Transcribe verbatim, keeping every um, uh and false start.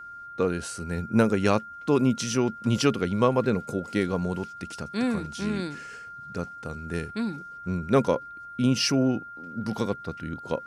たですね。なんかやっと日常日常とか今までの光景が戻ってきたって感じだったんで、うんうんうん、なんか印象深かったというか、